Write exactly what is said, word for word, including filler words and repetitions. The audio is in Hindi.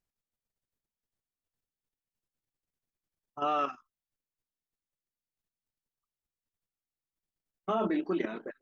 हाँ हाँ बिल्कुल यार।